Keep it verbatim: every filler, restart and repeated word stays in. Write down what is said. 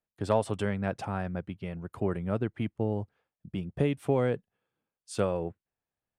Because also during that time, I began recording other people, being paid for it. So